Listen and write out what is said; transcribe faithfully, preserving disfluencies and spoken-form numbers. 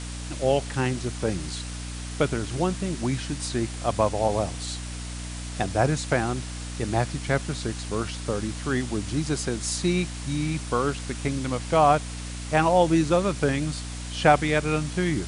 all kinds of things. But there's one thing we should seek above all else, and that is found in Matthew chapter six, verse thirty-three, where Jesus says, "Seek ye first the kingdom of God, and all these other things shall be added unto you."